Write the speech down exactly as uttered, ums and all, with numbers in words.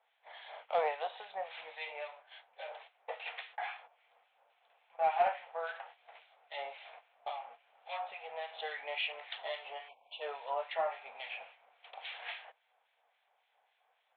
Okay, this is going to be a video uh, about how to convert a um, Bunsen condenser ignition engine to electronic ignition.